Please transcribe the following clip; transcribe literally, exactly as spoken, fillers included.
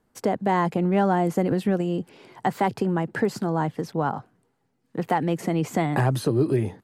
step back and realize that it was really affecting my personal life as well, if that makes any sense. Absolutely.